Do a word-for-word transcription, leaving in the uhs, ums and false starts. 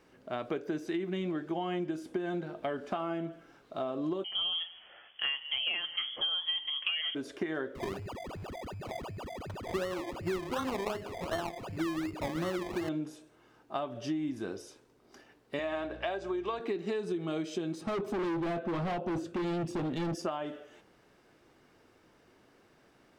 Uh, but this evening we're going to spend our time uh, looking at this character. So we're going to look at the emotions of Jesus. And as we look at his emotions, hopefully that will help us gain some insight